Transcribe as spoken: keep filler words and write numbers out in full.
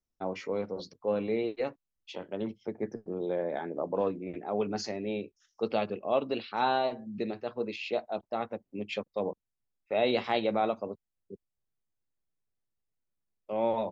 او شويه اصدقاء ليا شغالين في فكره ال- يعني الابراج دي، من اول مثلا ايه قطعه الارض لحد ما تاخد الشقه بتاعتك متشطبه في اي حاجه بقى علاقه بال- اه